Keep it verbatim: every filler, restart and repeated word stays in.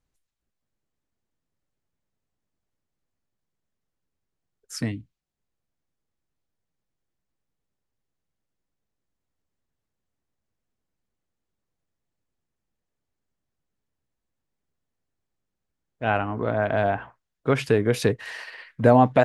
Sim. Caramba, é, é. Gostei, gostei. Dá uma